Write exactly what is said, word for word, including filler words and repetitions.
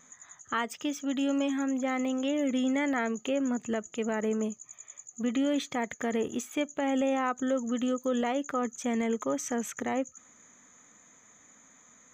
आज के इस वीडियो में हम जानेंगे रीना नाम के मतलब के बारे में। वीडियो स्टार्ट करें इससे पहले आप लोग वीडियो को लाइक और चैनल को सब्सक्राइब